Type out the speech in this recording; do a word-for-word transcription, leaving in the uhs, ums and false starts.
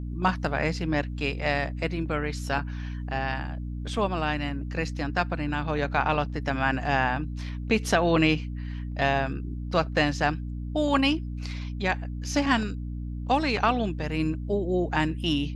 mahtava esimerkki Edinburghissa. Suomalainen Christian Tapaninaho, joka aloitti tämän pizzauuni-tuotteensa Uuni. Ja sehän oli alun perin U U N I,